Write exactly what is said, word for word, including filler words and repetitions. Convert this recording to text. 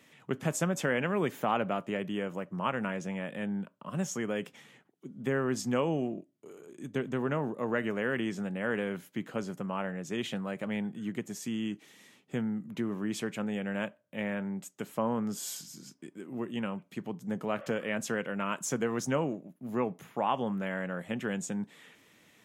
With Pet Sematary, I never really thought about the idea of like modernizing it. And honestly, like there was no, there, there were no irregularities in the narrative because of the modernization. Like, I mean, you get to see him do research on the internet, and the phones were, you know, people neglect to answer it or not. So there was no real problem there and or hindrance. And